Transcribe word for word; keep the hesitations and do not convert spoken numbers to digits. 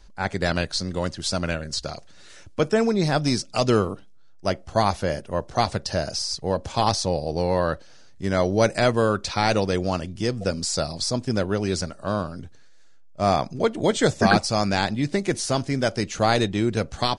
academics and going through seminary and stuff. But then when you have these other, like prophet or prophetess or apostle or, you know, whatever title they want to give themselves, something that really isn't earned. Um, what, what's your thoughts on that? And do you think it's something that they try to do to prop